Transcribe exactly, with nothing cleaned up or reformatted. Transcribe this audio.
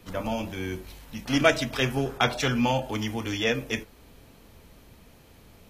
évidemment de, du climat qui prévaut actuellement au niveau de Yem. Et